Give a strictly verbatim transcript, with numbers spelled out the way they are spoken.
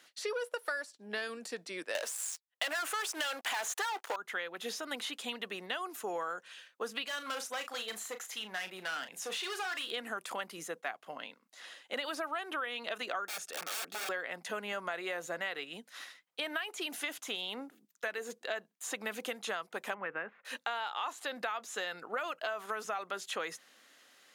She was the first known to do this. And her first known pastel portrait, which is something she came to be known for, was begun most likely in sixteen ninety-nine. So she was already in her twenties at that point. And it was a rendering of the artist and art dealer Antonio Maria Zanetti. In nineteen fifteen, that is a significant jump, but come with us, uh, Austin Dobson wrote of Rosalba's choice.